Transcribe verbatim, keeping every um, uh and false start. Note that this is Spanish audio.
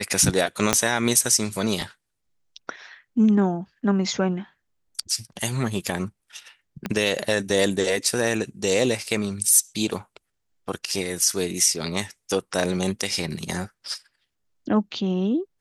De casualidad, ¿conoce a Misa Sinfonía? No, no me suena. Sí, es mexicano. De, eh, de, él, de hecho, de él, de él es que me inspiro, porque su edición es totalmente genial. Ok.